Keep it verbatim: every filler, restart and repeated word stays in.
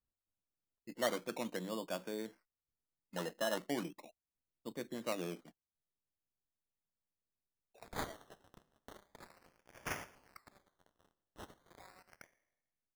Y claro, este contenido lo que hace es molestar al público. ¿Tú qué piensas de eso?